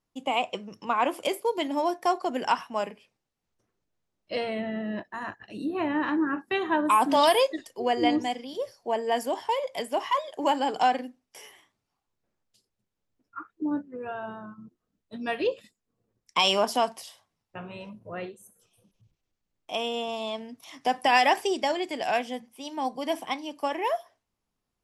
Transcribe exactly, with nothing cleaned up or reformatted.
يتع... معروف اسمه بان هو الكوكب الاحمر. آه آه يا انا عارفاها بس مش عطارد فاكرة ولا اسمه. المريخ ولا زحل زحل ولا الارض؟ احمر، آه المريخ. ايوه شاطر. تمام كويس. أم... طب تعرفي دولة الارجنتين موجودة في انهي قارة؟